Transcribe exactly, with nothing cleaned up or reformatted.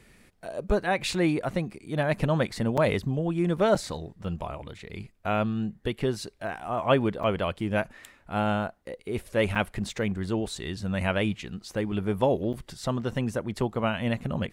Uh, but actually, I think, you know, economics in a way is more universal than biology, um, because uh, I would I would argue that uh, if they have constrained resources and they have agents, they will have evolved some of the things that we talk about in economics.